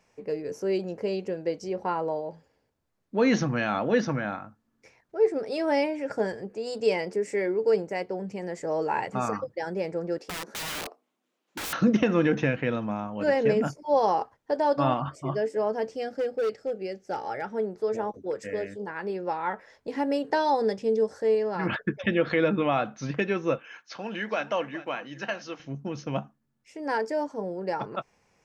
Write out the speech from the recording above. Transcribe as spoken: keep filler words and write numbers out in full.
一个月，所以你可以准备计划喽。为什么呀？为什么呀？为什么？因为是很第一点就是，如果你在冬天的时候来，它下午啊，两点钟就天黑了。两点钟就天黑了吗？我的对，没天呐！错，它到冬令啊啊，时的时候，它天黑会特别早，然后你坐上火车去 OK，哪里玩儿，你还没到呢，天就黑了。天就黑了是吧？直接就是从旅馆到旅馆，一站式服务是吧？是呢，就很无聊嘛。